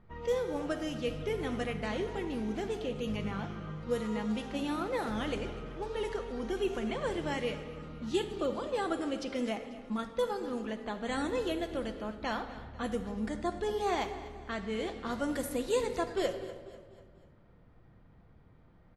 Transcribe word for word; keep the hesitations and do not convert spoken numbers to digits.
ஒன்பது எட்டு நம்பரை டயல் பண்ணி உதவி கேட்டீங்கன்னா ஒரு நம்பிக்கையான ஆளு உங்களுக்கு உதவி பண்ண வருவாரு. எப்பவும் ஞாபகம் வச்சுக்கோங்க, மத்தவங்க உங்களை தவறான எண்ணத்தோட தொட்டா அது உங்க தப்பு இல்ல, அது அவங்க செய்யற தப்பு.